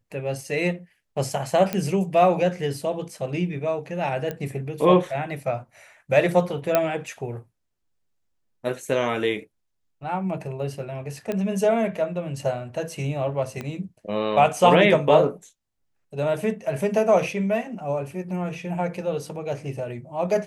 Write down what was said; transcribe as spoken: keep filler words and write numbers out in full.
بس ايه، بس حصلت لي ظروف بقى وجات لي اصابه صليبي بقى وكده، قعدتني في البيت فتره اوف. يعني، ف بقالي فتره طويله ما لعبتش كوره. الف سلام عليك. لا عمك الله يسلمك، بس كان من زمان الكلام ده، من سنه ثلاث سنين او اربع سنين. بعد اه صاحبي قريب كان بقى، برضه. ده من ألفين ألفين وتلاتة وعشرين باين او ألفين واتنين وعشرين حاجه كده، الاصابه جات لي تقريبا، اه جات